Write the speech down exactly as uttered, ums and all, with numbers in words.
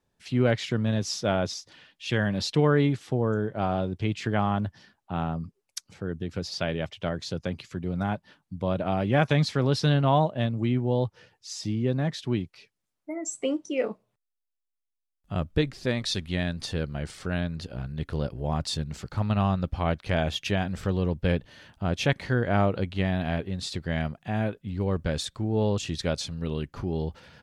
few extra minutes uh, sharing a story for uh, the Patreon um, for Bigfoot Society After Dark. So thank you for doing that. But uh, yeah, thanks for listening all, and we will see you next week. Yes, thank you. Uh, big thanks again to my friend uh, Nicolette Watson for coming on the podcast, chatting for a little bit. Uh, check her out again at Instagram at Your Best School. She's got some really cool